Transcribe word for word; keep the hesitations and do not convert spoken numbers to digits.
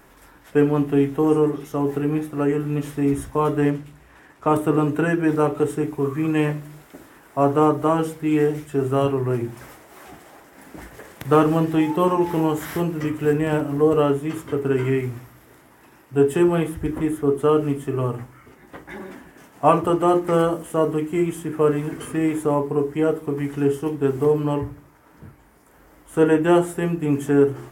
pe Mântuitorul, s-au trimis la el niște iscoade ca să-l întrebe dacă se cuvine a da dajdie cezarului. Dar Mântuitorul, cunoscând viclenia lor, a zis către ei: de ce mă ispitiți, fățarnicilor? Altădată saducheii și fariseii s-au apropiat cu vicleșug de Domnul să le dea semn din cer.